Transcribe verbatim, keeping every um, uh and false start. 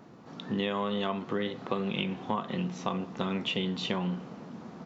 Leon Yambri Peng In Hua and Sam Tan Chin Siong